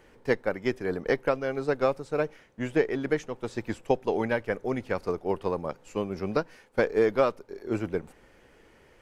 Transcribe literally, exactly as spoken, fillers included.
Tekrar getirelim ekranlarınıza. Galatasaray yüzde elli beş nokta sekiz topla oynarken on iki haftalık ortalama sonucunda Galatasaray özür dilerim.